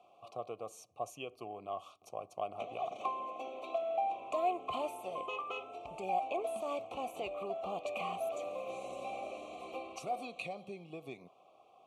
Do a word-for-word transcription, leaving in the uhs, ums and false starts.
hatte, das passiert so nach zwei, zweieinhalb Jahren. Dein Puzzle, der Inside Puzzle Crew Podcast. Travel, Camping, Living.